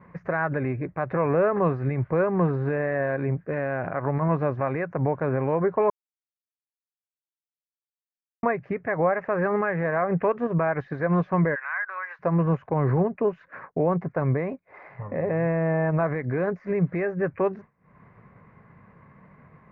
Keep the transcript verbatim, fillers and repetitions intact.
estrada ali, patrolamos, limpamos, é, limp, é, arrumamos as valetas, bocas de lobo e colocamos uma equipe agora fazendo uma geral em todos os bairros. Fizemos no São Bernardo, hoje estamos nos conjuntos, ontem também, uhum. é, navegantes, limpeza de todos